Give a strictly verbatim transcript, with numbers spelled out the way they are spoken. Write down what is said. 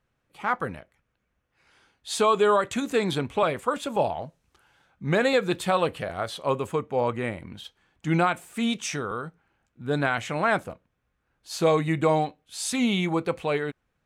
Kaepernick. So there are two things in play. First of all, many of the telecasts of the football games do not feature the national anthem. So you don't see what the players